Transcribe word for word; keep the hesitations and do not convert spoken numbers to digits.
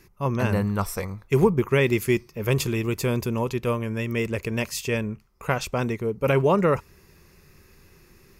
Oh man. And then nothing. It would be great if it eventually returned to Naughty Dog and they made like a next-gen Crash Bandicoot. But I wonder